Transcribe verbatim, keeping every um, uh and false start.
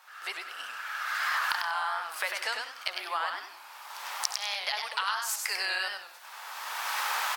with me. Um, welcome everyone, and I would ask uh,